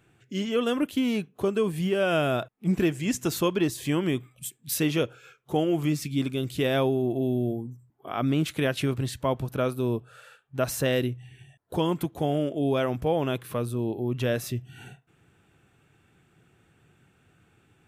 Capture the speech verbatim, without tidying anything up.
E eu lembro que quando eu via entrevistas sobre esse filme, seja com o Vince Gilligan, que é o, o, a mente criativa principal por trás do, da série, quanto com o Aaron Paul, né, que faz o, o Jesse,